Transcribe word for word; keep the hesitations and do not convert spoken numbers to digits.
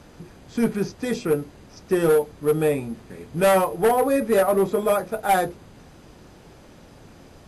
superstition still remained. Now, while we're there, I'd also like to add